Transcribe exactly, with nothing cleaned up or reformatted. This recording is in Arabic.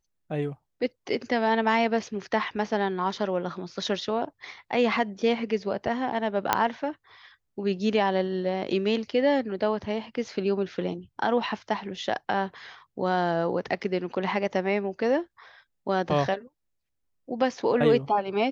ايوه. بت... انت انا معايا بس مفتاح مثلا عشر ولا خمستاشر شقق، اي حد يحجز وقتها انا ببقى عارفة، وبيجيلي على الايميل كده انه دوت هيحجز في اليوم الفلاني، اروح افتح له الشقة و... واتاكد ان كل حاجة تمام وكده، اه. وادخله وبس، واقول له ايه ايوه. التعليمات.